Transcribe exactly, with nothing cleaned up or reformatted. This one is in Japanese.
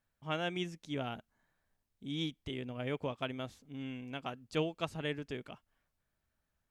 花水木はいいっていうのがよくわかります。うん、なんか浄化されるというか、